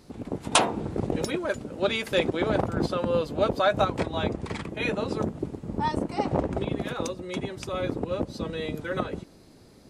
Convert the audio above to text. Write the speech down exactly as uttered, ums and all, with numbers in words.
And we went, what do you think? We went through some of those whoops. I thought were like, hey, those are... That's good. Medium, yeah, those medium-sized whoops. I mean, they're not...